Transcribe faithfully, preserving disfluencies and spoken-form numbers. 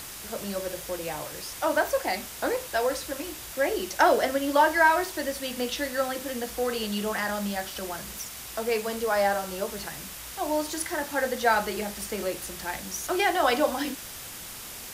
put me over the forty hours. Oh, that's okay. Okay, that works for me. Great. Oh, and when you log your hours for this week, make sure you're only putting the forty and you don't add on the extra ones. Okay, when do I add on the overtime? Oh, well, it's just kind of part of the job that you have to stay late sometimes. Oh, yeah, no, I don't mind.